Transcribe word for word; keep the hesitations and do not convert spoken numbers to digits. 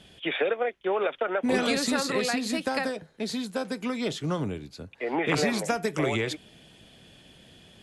και σέρβα και όλα αυτά να έχουν. Ναι, αλλά εσείς, εσείς, ζητάτε, κα... εσείς ζητάτε εκλογές, συγγνώμη Ρίτσα. Εσείς ζητάτε εκλογές. Ότι...